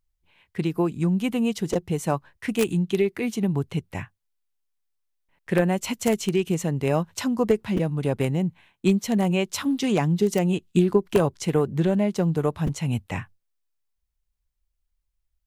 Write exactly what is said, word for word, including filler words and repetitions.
그리고 용기 등이 조잡해서 크게 인기를 끌지는 못했다. 그러나 차차 질이 개선되어 천구백팔 년 무렵에는 인천항의 청주 양조장이 일곱 개 업체로 늘어날 정도로 번창했다.